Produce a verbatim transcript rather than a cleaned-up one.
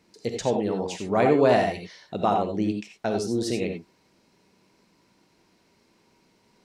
it told me almost right away about a leak. I was losing a